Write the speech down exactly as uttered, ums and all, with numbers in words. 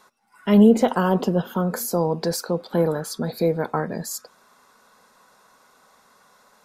I need to add to the funk soul disco playlist my favorite artist.